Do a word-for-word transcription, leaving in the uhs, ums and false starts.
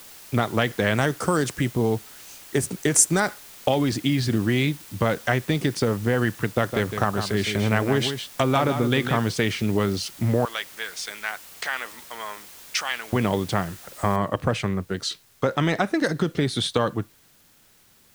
not like that. And I encourage people, it's it's not always easy to read, but I think it's a very productive, productive conversation. conversation. And, I, and wish I wish a lot a of lot the late conversation was more like this and not kind of um, trying to win all the time. Uh, Oppression Olympics. But I mean, I think a good place to start would